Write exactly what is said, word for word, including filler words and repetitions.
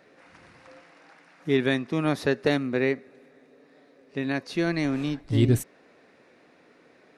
Il ventuno settembre le Nazioni Unite Jedes